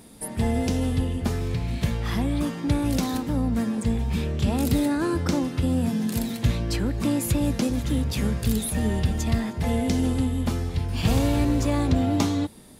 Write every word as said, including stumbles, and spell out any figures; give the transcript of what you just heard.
हर एक नया वो मंजर कैद आँखों के अंदर, छोटे से दिल की छोटी सी चाहते हैं अनजानी।